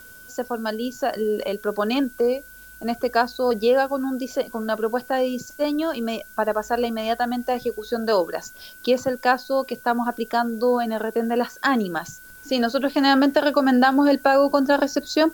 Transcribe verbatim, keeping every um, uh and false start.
se formaliza el, el proponente, en este caso llega con un dise- con una propuesta de diseño y me- para pasarla inmediatamente a ejecución de obras, que es el caso que estamos aplicando en el retén de Las Ánimas. Sí, nosotros generalmente recomendamos el pago contra recepción